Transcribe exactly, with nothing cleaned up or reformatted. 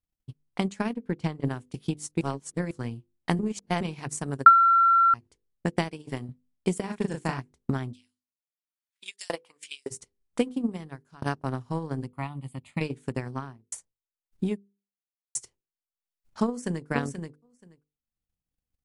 and try to pretend enough to keep speaking seriously, and wish that may have some of the fact, but that even is after the fact, mind you. You got it confused, thinking men are caught up on a hole in the ground as a trade for their lives. You holes in the ground in the